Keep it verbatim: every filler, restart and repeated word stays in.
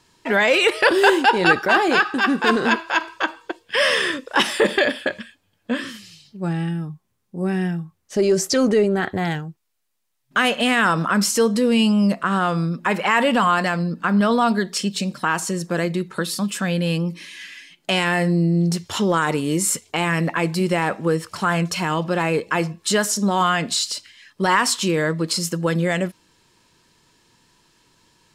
right? You look great. Wow. Wow. So you're still doing that now? I am. I'm still doing, um, I've added on, I'm, I'm no longer teaching classes, but I do personal training and Pilates, and I do that with clientele. But I, I just launched last year, which is the one year anniversary,